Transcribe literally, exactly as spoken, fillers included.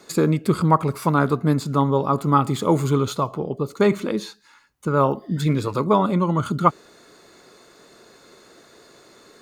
er niet te gemakkelijk vanuit dat mensen dan wel automatisch over zullen stappen op dat kweekvlees. Terwijl misschien is dat ook wel een enorme gedrag.